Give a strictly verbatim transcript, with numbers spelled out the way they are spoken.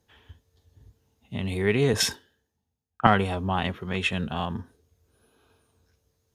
And here it is. I already have my information um